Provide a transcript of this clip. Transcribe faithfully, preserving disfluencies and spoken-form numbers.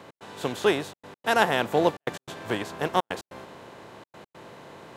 some C's, and a handful of X's, V's, and I's.